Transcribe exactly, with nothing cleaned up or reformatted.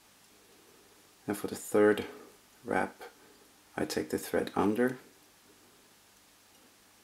And for the third wrap, I take the thread under